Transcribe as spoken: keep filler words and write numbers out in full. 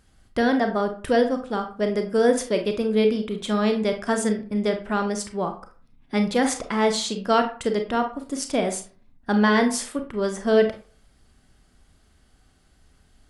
turned about twelve o'clock when the girls were getting ready to join their cousin in their promised walk. And just as she got to the top of the stairs, a man's foot was heard